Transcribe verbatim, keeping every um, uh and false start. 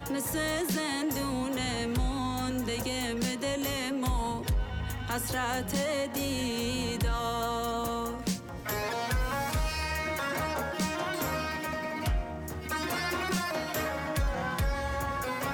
مثل زندون مونده به دل ما حسرت دیدار.